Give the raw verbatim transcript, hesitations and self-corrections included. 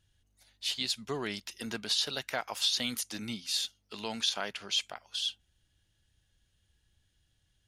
She is buried in the Basilica of Saint Denis alongside her spouse.